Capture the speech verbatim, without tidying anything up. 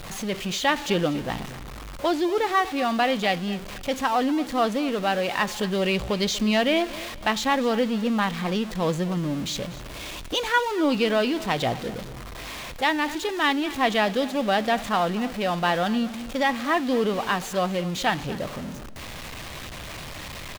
مسیر پیشرفت جلو میبره. با ظهور هر پیامبر جدید که تعالیم تازه‌ای رو برای عصر دوره خودش میاره، بشر وارد یه مرحله تازه و نو میشه. این همون نوگرایی و تجدده. در نتیجه معنی تجدد رو باید در تعالیم پیامبرانی که در هر دوره و عصر ظاهر میشن پیدا کنیم.